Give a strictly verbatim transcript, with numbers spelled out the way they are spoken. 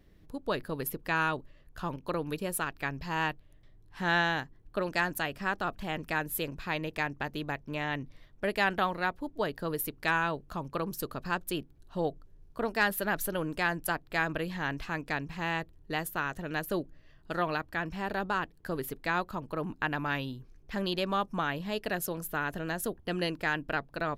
ผู้ป่วยโควิด สิบเก้า ของกรมวิทยาศาสตร์การแพทย์ ห้า. โครงการจ่ายค่าตอบแทนการเสี่ยงภัยในการปฏิบัติงานบริการรองรับผู้ป่วยโควิด สิบเก้า ของกรมสุขภาพจิต หก. โครงการสนับสนุนการจัดการบริหารทางการแพทย์และสาธารณสุขรองรับการแพร่ระบาดโควิด สิบเก้า ของกรมอนามัยทั้งนี้ได้มอบหมายให้กระทรวงสาธารณสุขดำเนินการปรับกรอบ